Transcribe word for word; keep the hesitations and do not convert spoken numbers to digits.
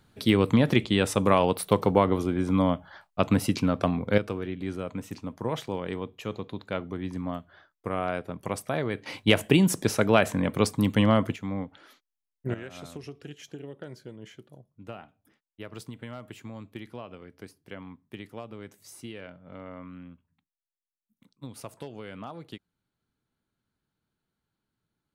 Такие вот метрики я собрал, вот столько багов завезено относительно там этого релиза, относительно прошлого, и вот что-то тут как бы, видимо, про это простаивает. Я в принципе согласен, я просто не понимаю, почему... Ну, я сейчас уже три-четыре вакансии насчитал. Да, я просто не понимаю, почему он перекладывает, то есть прям перекладывает все эм, ну, софтовые навыки,